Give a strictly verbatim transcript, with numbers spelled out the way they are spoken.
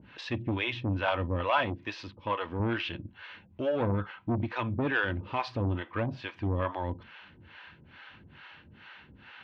situations out of our life. This is called aversion. Or we become bitter and hostile and aggressive through our moral